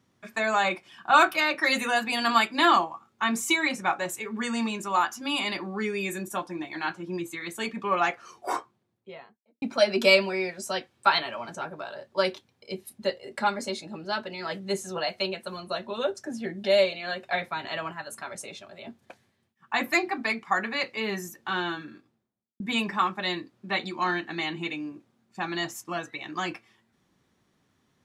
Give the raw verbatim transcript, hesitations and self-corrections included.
If they're like, okay, crazy lesbian, and I'm like, no, I'm serious about this. It really means a lot to me, and it really is insulting that you're not taking me seriously. People are like, whew. Yeah. You play the game where you're just like, fine, I don't want to talk about it. Like, if the conversation comes up and you're like, this is what I think, and someone's like, well, that's because you're gay, and you're like, all right, fine, I don't want to have this conversation with you. I think a big part of it is um, being confident that you aren't a man-hating feminist lesbian. Like,